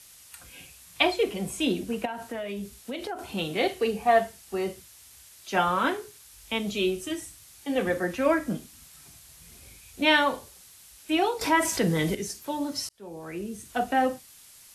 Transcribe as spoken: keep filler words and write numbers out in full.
As you can see, we got the window painted. We have with John and Jesus in the River Jordan. Now, the Old Testament is full of stories about